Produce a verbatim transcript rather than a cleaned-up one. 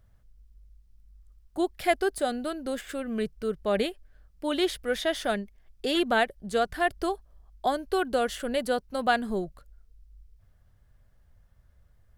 কুখ্যাত চন্দনদস্যুর মৃত্যুর পরে পুলিশ প্রশাসন এই বার যথার্থ অন্তর্দর্শনে যত্নবান হউক